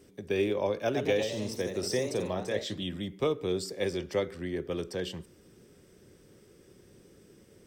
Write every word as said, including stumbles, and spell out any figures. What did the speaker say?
There are allegations, allegations that, that the centre, centre might actually be repurposed as a drug rehabilitation